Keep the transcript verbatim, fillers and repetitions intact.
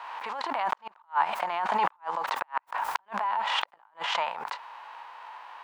He looked at Anthony Pye, and Anthony Pye looked back, unabashed and unashamed.